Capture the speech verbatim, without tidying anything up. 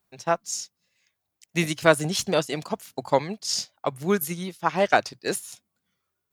hat, den sie quasi nicht mehr aus ihrem Kopf bekommt, obwohl sie verheiratet ist.